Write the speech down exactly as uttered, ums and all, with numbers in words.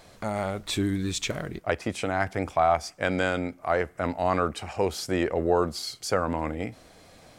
uh, to this charity. I teach an acting class, and then I am honored to host the awards ceremony.